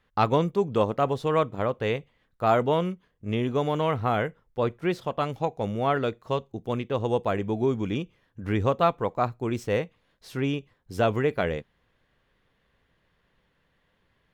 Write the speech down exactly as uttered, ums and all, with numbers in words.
আগন্তুক দহটা বছৰত ভাৰতে কাৰ্বন নিৰ্গমনৰ হাৰ পঁয়ত্ৰিছ শতাংশ কমোৱাৰ লক্ষ্যত উপনীত হ ব পাৰিবগৈ বুলি দৃঢ়তা প্ৰকাশ কৰিছে শ্ৰী জাভড়েকাৰে